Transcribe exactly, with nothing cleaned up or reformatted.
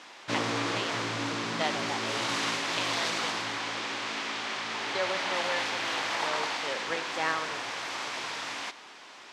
at the same bed at that age. And there was nowhere for me to go to break down and